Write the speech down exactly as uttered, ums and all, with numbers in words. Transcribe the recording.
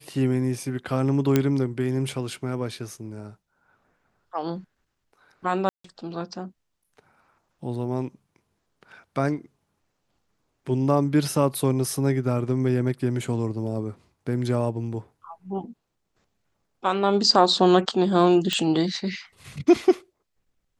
Yiyeyim en iyisi bir karnımı doyurayım da beynim çalışmaya başlasın ya. Tamam. Ben de acıktım zaten. O zaman ben bundan bir saat sonrasına giderdim ve yemek yemiş olurdum abi. Benim cevabım bu. Bu benden bir saat sonraki Nihan'ın düşüneceği şey.